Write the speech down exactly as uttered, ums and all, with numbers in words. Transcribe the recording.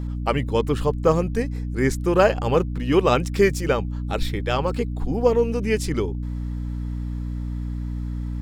আমি গত সপ্তাহান্তে রেস্তোরাঁয় আমার প্রিয় লাঞ্চ খেয়েছিলাম আর সেটা আমাকে খুব আনন্দ দিয়েছিল।